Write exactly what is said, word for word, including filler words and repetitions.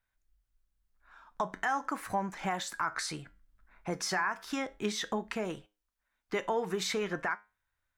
Op elke front heerst actie. Het zaakje is oké. De O W C-redactie